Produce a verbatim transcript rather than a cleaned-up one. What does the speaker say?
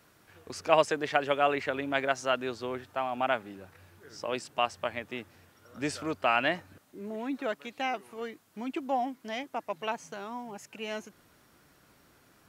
Os carroceiros deixaram de jogar lixo ali, mas graças a Deus hoje está uma maravilha. Só espaço para a gente desfrutar, né? Muito, aqui tá, foi muito bom, né, para a população, as crianças.